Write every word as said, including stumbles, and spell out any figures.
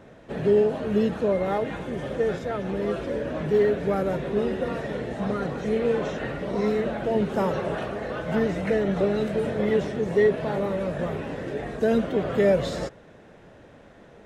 do litoral, especialmente de Guaratuba, Matinhos e Pontal, desmembrando isso de Paranaguá. Tanto quer